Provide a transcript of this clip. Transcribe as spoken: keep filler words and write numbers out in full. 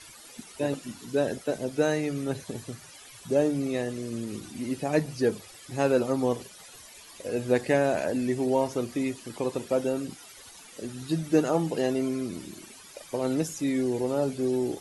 دايم دا دا دايم دايم يعني يتعجب هذا العمر، الذكاء اللي هو واصل فيه في كرة القدم جدا. أمر يعني طبعا ميسي ورونالدو